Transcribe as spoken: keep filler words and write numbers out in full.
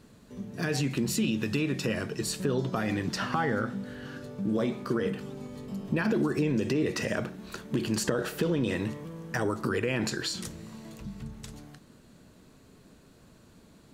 As you can see, the Data tab is filled by an entire white grid. Now that we're in the Data tab, we can start filling in our grid answers.